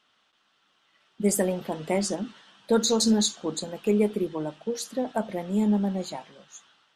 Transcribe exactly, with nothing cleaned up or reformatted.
Des de la infantesa, tots els nascuts en aquella tribu lacustre aprenien a manejar-los.